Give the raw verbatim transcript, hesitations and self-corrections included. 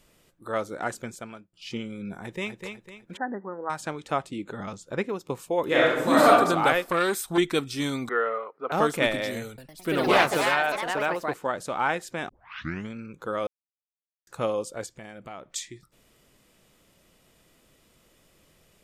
Girls, I spent summer June. I think. I think. I think I'm trying to think when the last time we talked to you, girls. I think it was before. Yeah, yeah before we talked to them the first week of June, girl. The first okay. week of June. It's been a while. Yeah, so that so that, so that was before. I, so I spent June, girls. Coast. I spent about two.